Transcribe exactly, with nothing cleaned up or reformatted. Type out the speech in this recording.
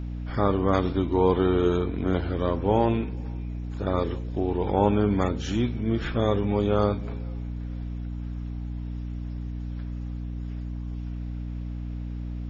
پروردگار مهربان در قرآن مجید می‌فرماید